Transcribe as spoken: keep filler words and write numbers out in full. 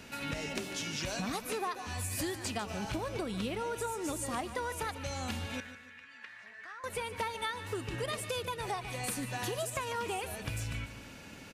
まずは数値がほとんどイエローゾーンの斉藤さん。顔全体がふっくらしていたのがすっきりしたようです。